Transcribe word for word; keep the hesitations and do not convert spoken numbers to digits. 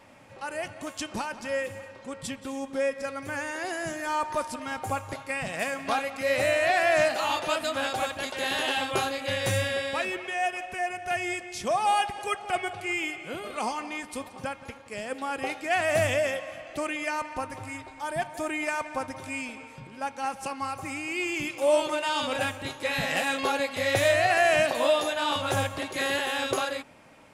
अरे कुछ भाजे कुछ डूबे जल में आपस में पटके मर गए, आपस में पटके मर गए। भाई मेरे तेरे दई छोड़ कुटम की रोहनी सुत डट के मर गए। तुरिया पद की अरे तुरिया पद की लगा समाधि ओम नाम रट के मर गए, ओम नाम रट के मर